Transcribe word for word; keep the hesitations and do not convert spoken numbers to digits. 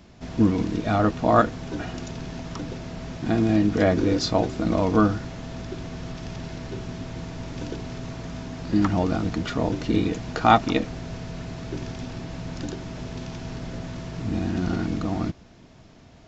remove the outer part, and then drag this whole thing over and hold down the control key to copy it. And then I'm going